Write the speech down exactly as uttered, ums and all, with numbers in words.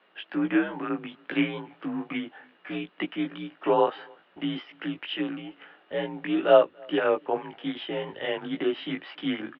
Student will be trained to be critically cross-descriptionally and build up their communication and leadership skills.